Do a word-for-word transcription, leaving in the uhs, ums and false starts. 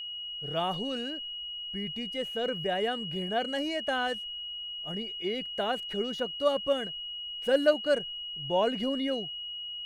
Rahul! पी.टी.चे sir व्यायाम घेणार नाहीयेत आज आणि एक तास खेळू शकतो आपण! चल लवकर, बॉल घेऊन येऊ!